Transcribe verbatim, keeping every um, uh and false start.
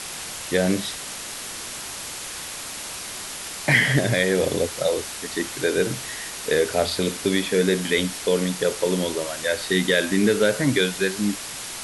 Yani eyvallah, sağ olasın, teşekkür ederim. Ee, karşılıklı bir şöyle brainstorming yapalım o zaman. Ya şey geldiğinde zaten gözlerini